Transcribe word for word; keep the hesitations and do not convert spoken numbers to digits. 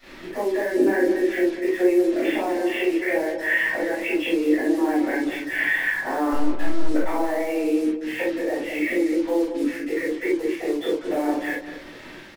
Well, there's no difference between asylum seeker, a refugee and migrant. Um, and I think that that's extremely important because people still talk about